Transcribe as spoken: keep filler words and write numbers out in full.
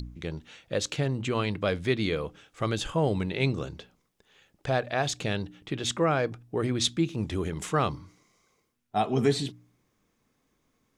as Ken joined by video from his home in England. Pat asked Ken to describe where he was speaking to him from. Uh, well, this is